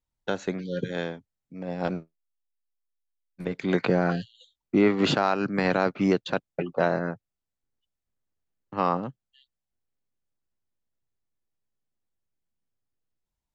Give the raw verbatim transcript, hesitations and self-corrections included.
अच्छा सिंगर है। नया निकल के आया है। ये विशाल मेहरा भी अच्छा निकल के आया है। हाँ।